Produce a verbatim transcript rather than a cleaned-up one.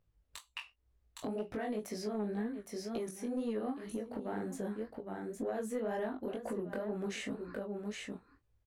Omu puraneti zoona ensi niyo y'okubanza wazibara orikuruga bumosho.